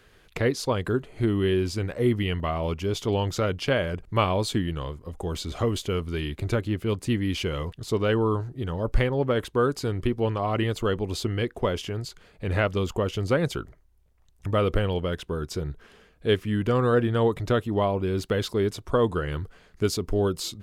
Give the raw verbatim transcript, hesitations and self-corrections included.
Kate Slankert, who is an avian biologist, alongside Chad Miles, who, you know, of course, is host of the Kentucky Afield T V show. So they were, you know, our panel of experts, and people in the audience were able to submit questions and have those questions answered by the panel of experts. And if you don't already know what Kentucky Wild is, basically it's a program that supports